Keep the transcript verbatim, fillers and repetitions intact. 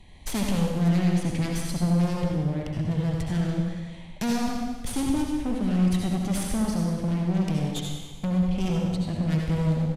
Second, letters addressed to the landlord of the hotel, and simply provides for the disposal of my luggage and the payment of my bill.